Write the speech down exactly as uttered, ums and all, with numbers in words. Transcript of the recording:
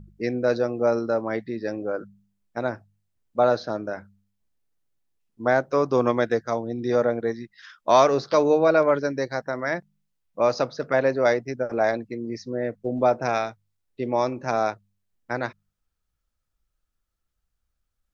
In the jungle the mighty jungle, है ना। बड़ा शानदार। मैं तो दोनों में देखा हूँ, हिंदी और अंग्रेजी। और उसका वो वाला वर्जन देखा था मैं। और सबसे पहले जो आई थी द लायन किंग, जिसमें पुम्बा था, टिमोन था, है ना।